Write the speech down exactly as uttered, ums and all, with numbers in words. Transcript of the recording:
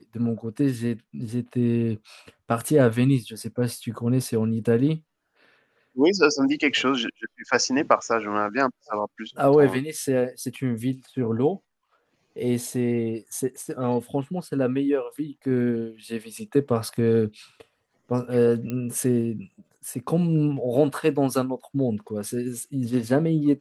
De mon côté, j'ai j'étais parti à Venise. Je sais pas si tu connais, c'est en Italie. Oui, ça ça me dit quelque chose. Je je suis fasciné par ça. J'aimerais bien en savoir plus Ah ouais, justement. Venise, c'est c'est une ville sur l'eau et c'est c'est c'est alors franchement, c'est la meilleure ville que j'ai visitée parce que ben, heu, c'est c'est comme rentrer dans un autre monde, quoi. C'est c j'ai jamais y é